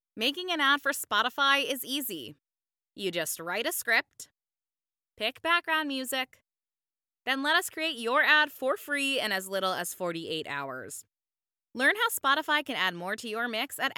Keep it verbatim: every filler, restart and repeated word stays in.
Making an ad for Spotify is easy. You just write a script, pick background music, then let us create your ad for free in as little as forty-eight hours. Learn how Spotify can add more to your mix at